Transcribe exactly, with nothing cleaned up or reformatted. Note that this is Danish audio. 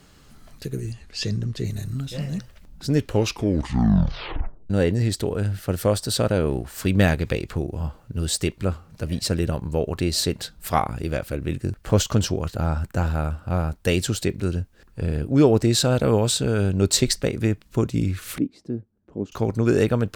Så kan vi sende dem til hinanden og sådan, ja. Ikke? Sådan et postkort. Noget andet historie. For det første, så er der jo frimærke bagpå og noget stempler, der viser lidt om, hvor det er sendt fra, i hvert fald hvilket postkontor, der, der har, har datostemplet det. Øh, Udover det, så er der jo også øh, noget tekst bagved på de fleste postkort. Nu ved jeg ikke, om et